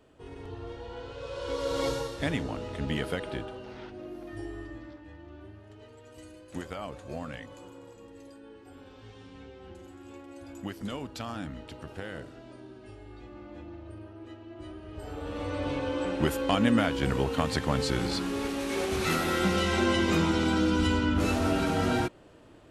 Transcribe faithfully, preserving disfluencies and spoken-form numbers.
Anyone can be affected without warning, with no time to prepare, with unimaginable consequences.